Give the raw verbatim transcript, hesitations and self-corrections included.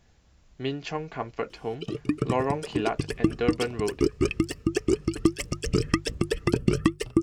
Min Chong Comfort Home, Lorong Kilat and Durban Road.